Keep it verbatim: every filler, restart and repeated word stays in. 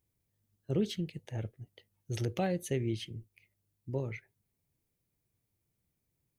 Рученьки терпнуть, злипаються віченьки. Боже!